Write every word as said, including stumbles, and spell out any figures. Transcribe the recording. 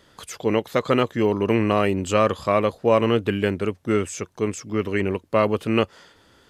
Küçükonak sakanak ýollaryň naýynjar, hala hwalyny dillendirip göz çykgyn şu göz gynlyk babatyna